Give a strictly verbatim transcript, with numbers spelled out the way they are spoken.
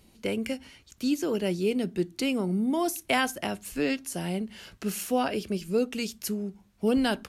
denke, diese oder jene Bedingung muss erst erfüllt sein, bevor ich mich wirklich zu hundert